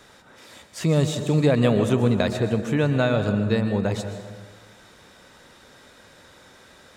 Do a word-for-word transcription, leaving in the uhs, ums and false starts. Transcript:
승현 씨, 쫑디 안녕. 옷을 보니 날씨가 좀 풀렸나요? 하셨는데 뭐 날씨